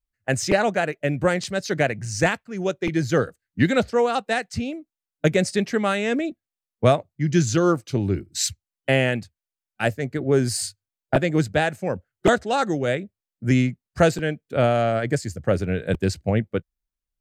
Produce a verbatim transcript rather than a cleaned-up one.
And Seattle got it, and Brian Schmetzer got exactly what they deserved. You're going to throw out that team against Inter Miami? Well, you deserve to lose. And I think it was, I think it was bad form. Garth Lagerwey, the president, uh, I guess he's the president at this point, but